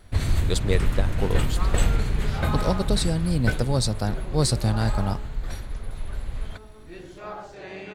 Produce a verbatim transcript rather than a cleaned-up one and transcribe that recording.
jos mietitään kulutusta. Mutta onko tosiaan niin, että vuosisatojen, vuosisatojen aikana